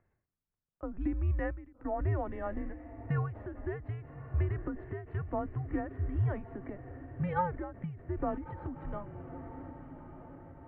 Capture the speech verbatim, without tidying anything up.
अगले महीने मेरे परौने आने आले न ते ओई सस्सै जी मेरे बस्ते च बाद्धू गैस नहीं आई सकै। मैं हर राती इसदे बारे च सोचना।